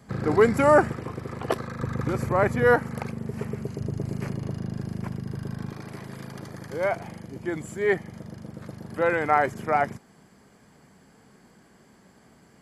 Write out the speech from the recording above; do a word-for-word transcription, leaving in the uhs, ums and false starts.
the winter, just right here. Yeah, you can see very nice track.